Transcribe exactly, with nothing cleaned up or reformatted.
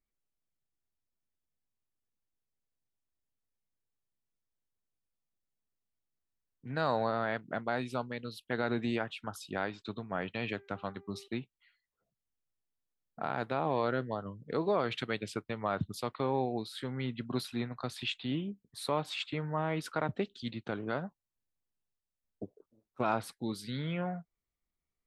Não, é, é mais ou menos pegada de artes marciais e tudo mais, né? Já que tá falando de Bruce Lee. Ah, é da hora, mano. Eu gosto também dessa temática, só que eu, os filmes de Bruce Lee nunca assisti, só assisti mais Karate Kid, tá ligado? O clássicozinho.